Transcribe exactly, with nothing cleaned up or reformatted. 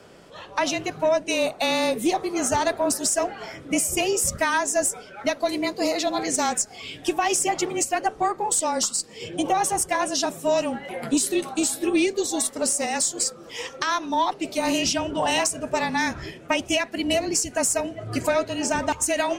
a gente pôde é, viabilizar a construção de seis casas de acolhimento regionalizadas, que vai ser administrada por consórcios. Então essas casas já foram instru instruídos os processos. A AMOP, que é a região do oeste do Paraná, vai ter a primeira licitação que foi autorizada, será um